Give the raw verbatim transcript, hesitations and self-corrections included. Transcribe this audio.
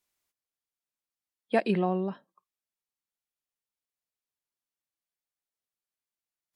Ja ilolla.